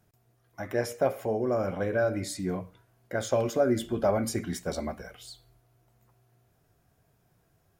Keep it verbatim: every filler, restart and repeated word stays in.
Aquesta fou la darrera edició que sols la disputaven ciclistes amateurs.